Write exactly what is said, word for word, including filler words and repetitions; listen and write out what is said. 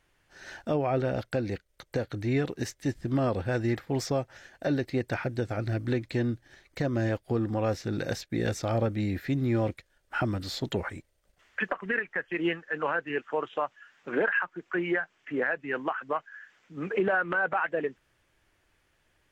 أو على أقل تقدير استثمار هذه الفرصة التي يتحدث عنها بلينكن، كما يقول مراسل اس بي اس عربي في نيويورك محمد السطوحي. في تقدير الكثيرين أن هذه الفرصة غير حقيقية في هذه اللحظة إلى ما بعد الانتخابات.